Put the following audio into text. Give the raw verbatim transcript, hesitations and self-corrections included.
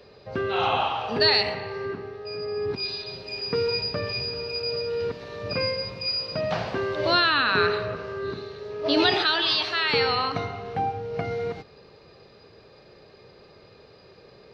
네. 와,你们好厉害哦。